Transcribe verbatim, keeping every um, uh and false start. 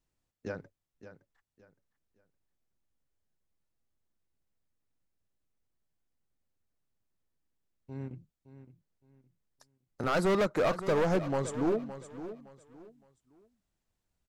يعني انا عايز اقول لك اكتر واحد مظلوم